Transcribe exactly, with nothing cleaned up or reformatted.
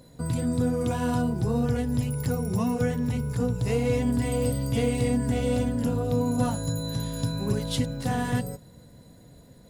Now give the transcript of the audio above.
Wichita